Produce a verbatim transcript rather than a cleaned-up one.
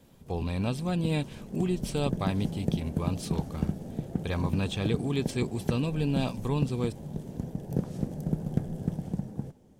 Полное название – улица памяти Ким Кван Сока. Прямо в начале улицы установлена бронзовая